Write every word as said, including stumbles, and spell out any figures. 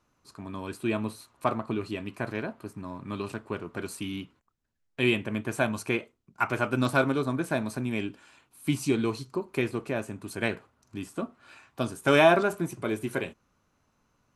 Pues como no estudiamos farmacología en mi carrera, pues no, no los recuerdo, pero sí, evidentemente sabemos que, a pesar de no saberme los nombres, sabemos a nivel fisiológico qué es lo que hace en tu cerebro. ¿Listo? Entonces, te voy a dar las principales diferencias.